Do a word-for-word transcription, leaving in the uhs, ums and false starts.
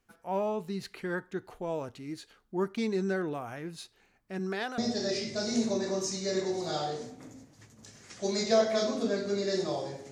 all these character qualities working in their lives and manifesting dai cittadini come consigliere comunale, come già accaduto nel duemilanove.